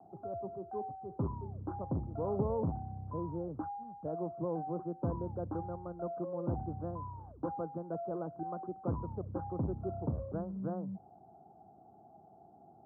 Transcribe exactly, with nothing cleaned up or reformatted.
Uou, uou, ei, ei, pega o flow, você tá ligado, meu mano, que o moleque vem. Vou fazendo aquela rima que corta seu pescoço, tipo, vem, vem.